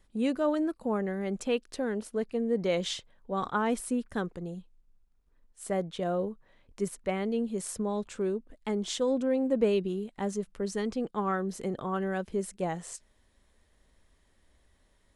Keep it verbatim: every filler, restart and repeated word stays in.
You go in the corner and take turns licking the dish while I see company," said Joe, disbanding his small troop and shouldering the baby as if presenting arms in honor of his guest.